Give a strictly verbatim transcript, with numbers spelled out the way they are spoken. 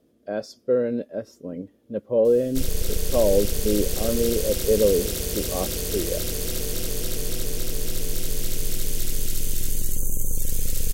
Aspern-Essling, Napoleon recalled the army of Italy to Austria.